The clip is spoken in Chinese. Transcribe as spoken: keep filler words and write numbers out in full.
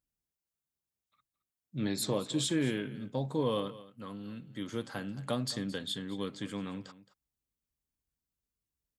没错，就是包括能，比如说弹钢琴本身，如果最终能弹